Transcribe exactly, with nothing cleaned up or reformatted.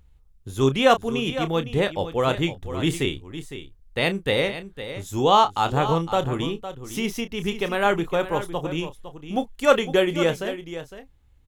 যদি আপুনি ইতিমধ্যে অপৰাধীক ধৰিছেই, তেন্তে যোৱা আধা ঘণ্টা ধৰি চি চি টি ভি কেমেৰাৰ বিষয়ে প্ৰশ্ন সুধি মোক কিয় দিগদাৰি দি আছে?